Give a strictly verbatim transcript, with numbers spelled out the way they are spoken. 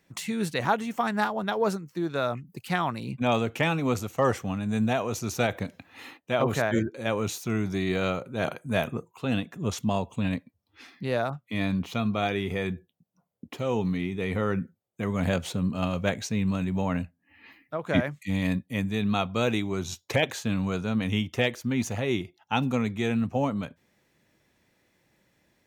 Tuesday. How did you find that one? That wasn't through the, the county. No, the county was the first one, and then that was the second. That okay. was through, that was through the uh, that that clinic, the small clinic. Yeah. And somebody had told me they heard they were going to have some uh, vaccine Monday morning. Okay. And and then my buddy was texting with them, and he texted me, said, "Hey, I'm going to get an appointment."